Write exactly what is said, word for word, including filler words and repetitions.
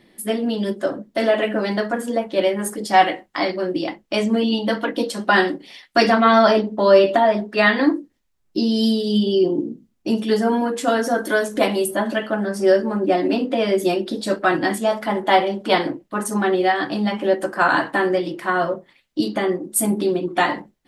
del minuto. Te lo recomiendo por si la quieres escuchar algún día. Es muy lindo porque Chopin fue llamado el poeta del piano y incluso muchos otros pianistas reconocidos mundialmente decían que Chopin hacía cantar el piano por su manera en la que lo tocaba tan delicado y tan sentimental.